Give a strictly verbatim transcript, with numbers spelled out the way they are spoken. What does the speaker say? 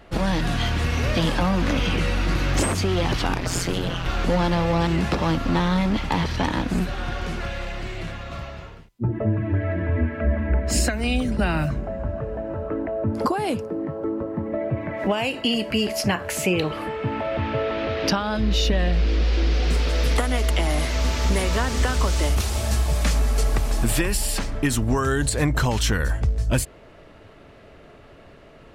One, the only C F R C one oh one point nine F M. Sunny La. Quay. Y E Beats Naxil. Tanshe. Danet e. Negad Dakote. This is Words and Culture.